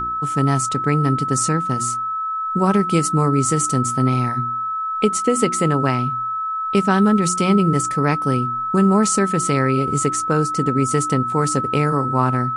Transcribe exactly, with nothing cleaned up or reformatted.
finesse to bring them to the surface. Water gives more resistance than air. It's physics in a way. If I'm understanding this correctly, when more surface area is exposed to the resistant force of air or water,